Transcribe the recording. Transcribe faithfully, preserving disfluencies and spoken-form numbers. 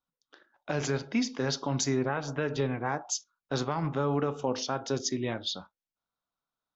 Els artistes considerats degenerats es van veure forçats a exiliar-se.